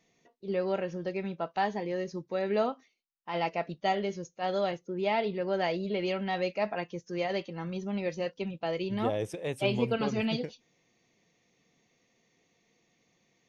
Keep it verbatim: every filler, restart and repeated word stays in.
Y luego resultó que mi papá salió de su pueblo a la capital de su estado a estudiar y luego de ahí le dieron una beca para que estudiara de que en la misma universidad que mi Ya, padrino. es, es Y un ahí se montón. conocieron ellos.